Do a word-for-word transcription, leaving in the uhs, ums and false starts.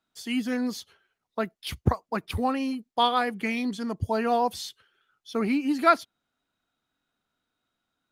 seasons, like like twenty-five games in the playoffs. So he, he's got